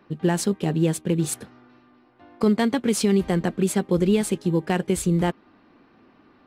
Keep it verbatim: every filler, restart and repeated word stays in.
el plazo que habías previsto. Con tanta presión y tanta prisa podrías equivocarte sin dar